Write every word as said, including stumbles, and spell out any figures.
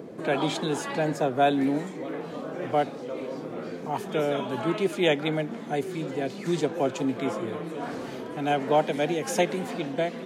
Traditional strengths are well known, but after the duty-free agreement, I feel there are huge opportunities here. And I've got a very exciting feedback